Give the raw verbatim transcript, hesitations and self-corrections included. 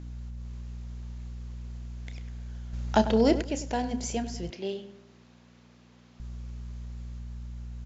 От улыбки станет всем светлей.